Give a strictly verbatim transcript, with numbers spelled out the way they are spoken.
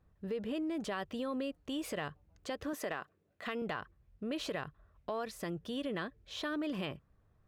विभिन्न जातियों में तीसरा, चथुसरा, खंडा, मिश्रा और संकीर्णा शामिल हैं।